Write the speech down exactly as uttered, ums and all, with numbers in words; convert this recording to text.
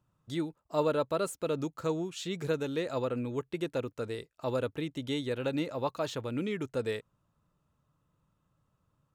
You ಅವರ ಪರಸ್ಪರ ದುಃಖವು ಶೀಘ್ರದಲ್ಲೇ ಅವರನ್ನು ಒಟ್ಟಿಗೆ ತರುತ್ತದೆ, ಅವರ ಪ್ರೀತಿಗೆ ಎರಡನೇ ಅವಕಾಶವನ್ನು ನೀಡುತ್ತದೆ.